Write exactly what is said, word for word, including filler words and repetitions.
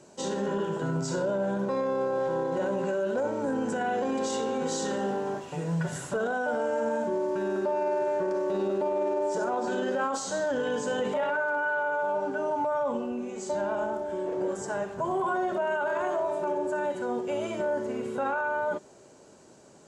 是认真，两个人能在一起是缘分。早知道是这样，如梦一场，我才不会把爱都放在同一个地方。